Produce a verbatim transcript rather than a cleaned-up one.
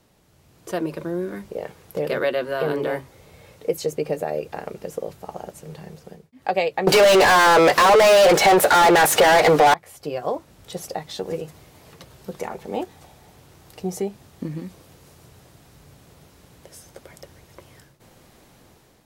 Is that makeup remover? Yeah. To get rid of the under. It's just because I um, there's a little fallout sometimes when. Okay, I'm doing um, Almay Intense Eye Mascara in Black Steel. Just actually look down for me. Can you see? Mm-hmm. This is the part that freaks me out.